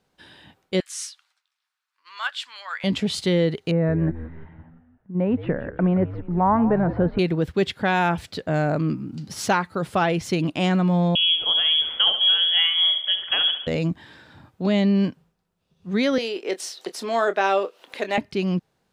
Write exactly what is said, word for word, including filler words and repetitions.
It's much more interested in nature. I mean, it's long been associated with witchcraft, um, sacrificing animals, thing, when really it's it's more about connecting